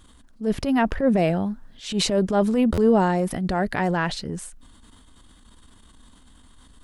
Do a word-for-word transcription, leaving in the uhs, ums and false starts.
Lifting up her veil, she showed lovely blue eyes and dark eyelashes.